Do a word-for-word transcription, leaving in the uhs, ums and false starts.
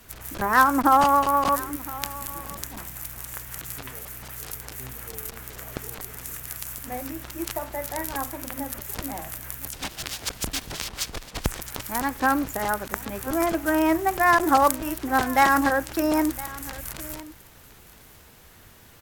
Groundhog. Maybe you stop that there and I'll take another snap. Hannah comes out with a sneaky little grin. The groundhog beating run down her chin.